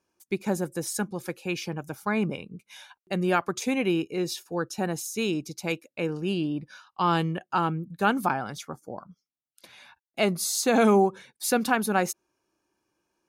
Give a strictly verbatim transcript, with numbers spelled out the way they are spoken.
because of the simplification of the framing. And the opportunity is for Tennessee to take a lead on um, gun violence reform. And so sometimes when I